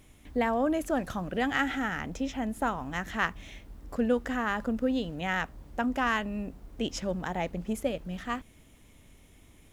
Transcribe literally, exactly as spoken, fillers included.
แล้วในส่วนของเรื่องอาหารที่ชั้นสองอะค่ะคุณลูกค้าคุณผู้หญิงเนี่ยต้องการติชมอะไรเป็นพิเศษไหมคะ